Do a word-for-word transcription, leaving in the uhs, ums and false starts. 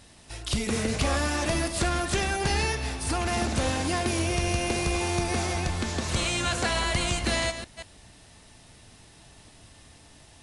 길을 가르쳐주는 손의 방향이